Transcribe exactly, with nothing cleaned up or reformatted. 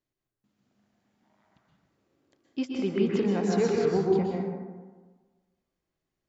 Истребитель на сверхзвуке.